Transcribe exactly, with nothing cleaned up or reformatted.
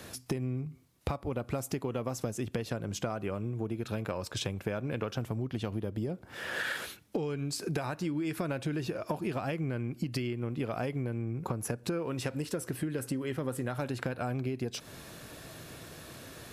den Papp- oder Plastik- oder was weiß ich Bechern im Stadion, wo die Getränke ausgeschenkt werden. In Deutschland vermutlich auch wieder Bier. Und da hat die UEFA natürlich auch ihre eigenen Ideen und ihre eigenen Konzepte. Und ich habe nicht das Gefühl, dass die UEFA, was die Nachhaltigkeit angeht, jetzt